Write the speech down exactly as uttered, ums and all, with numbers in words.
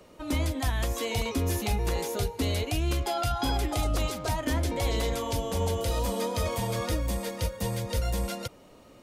Me nace siempre solterito, lindo y parrandero.